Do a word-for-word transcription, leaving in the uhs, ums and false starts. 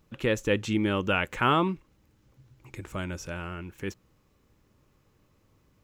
podcast at gmail dot com. You can find us on Facebook.